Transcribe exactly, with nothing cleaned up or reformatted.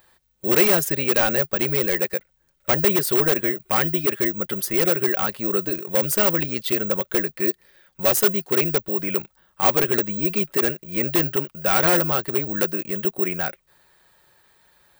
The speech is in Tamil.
உரையாசிரியரான பரிமேலழகர் பண்டைய சோழர்கள், பாண்டியர்கள் மற்றும் சேரர்கள் ஆகியோரது வம்சாவளியைச் சேர்ந்த மக்களுக்கு வசதி குறைந்த போதிலும் அவர்களது ஈகைத்திறன் என்றென்றும் தாராளமாகவே உள்ளது என்று கூறினார்.